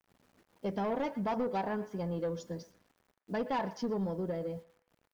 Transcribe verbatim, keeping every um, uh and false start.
Eta horrek badu garrantzia nire ustez, baita artxibo modura ere.